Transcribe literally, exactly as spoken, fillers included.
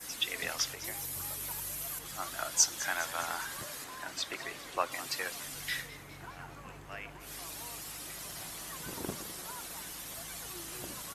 It's a J B L speaker. Oh no, it's some kind of, uh, kind of speaker you can plug into it. Light.